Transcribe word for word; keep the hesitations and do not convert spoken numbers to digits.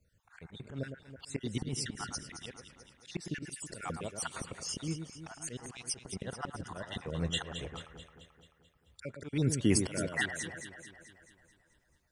хранителя в середине семнадцатого века численность старообрядцев в России оценивается примерно в два миллиона человек. Как тувинские старообрядцы,